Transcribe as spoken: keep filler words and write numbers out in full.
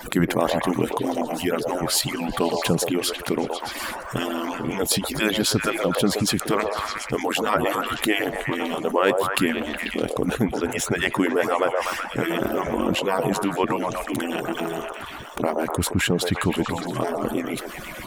taky vytváří tu výraznou sílu toho občanského sektoru. Cítíte, že se ten občanský sektor možná je díky, nebo je díky, jako nic neděkujeme, ale možná i z důvodu právě jako zkušenosti covidu a jiných